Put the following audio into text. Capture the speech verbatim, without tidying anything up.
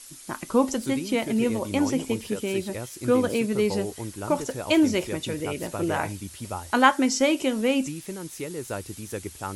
Nou, ik hoop dat dit je in ieder geval inzicht heeft gegeven. Ik wilde even deze korte inzicht met jou delen vandaag. En laat mij zeker weten